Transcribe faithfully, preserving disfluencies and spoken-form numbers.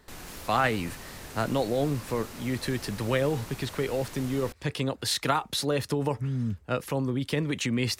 five. Uh, not long for you two to dwell, because quite often you are picking up the scraps left over mm. uh, from the weekend, which you may still